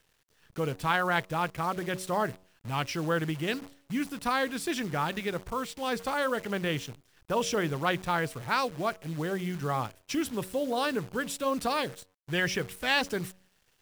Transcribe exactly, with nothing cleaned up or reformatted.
Go to Tire Rack dot com to get started. Not sure where to begin? Use the Tire Decision Guide to get a personalized tire recommendation. They'll show you the right tires for how, what, and where you drive. Choose from the full line of Bridgestone tires. They're shipped fast and